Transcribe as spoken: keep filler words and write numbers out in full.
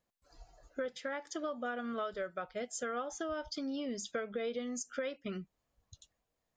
Retractable bottom loader buckets are also often used for grading and scraping.